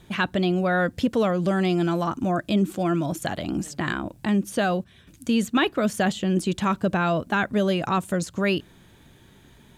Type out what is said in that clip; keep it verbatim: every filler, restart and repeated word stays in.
happening where people are learning in a lot more informal settings now. And so these micro sessions you talk about, that really offers great